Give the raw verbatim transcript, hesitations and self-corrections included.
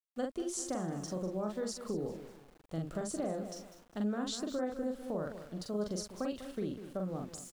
Let these stand till the water is cool, then press it out and mash the bread with a fork until it is quite free from lumps.